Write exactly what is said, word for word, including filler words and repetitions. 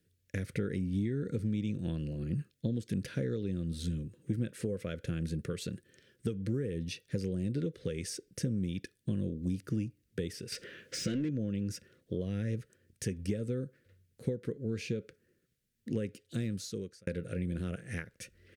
After a year of meeting online, almost entirely on Zoom, we've met four or five times in person, The Bridge has landed a place to meet on a weekly basis. Sunday mornings, live, together, corporate worship. Like, I am so excited. I don't even know how to act.